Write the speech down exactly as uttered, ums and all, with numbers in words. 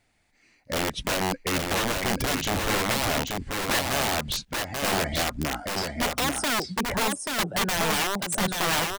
And it's been a point of contention for a while for the haves and the have-nots. Also, because of N I L,